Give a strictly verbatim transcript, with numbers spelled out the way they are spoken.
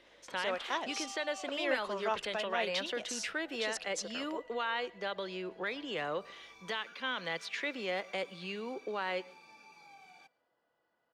Time. So it has. You can send us an email with your potential right answer genius, to trivia at U Y W radio dot com. That's trivia at U Y W.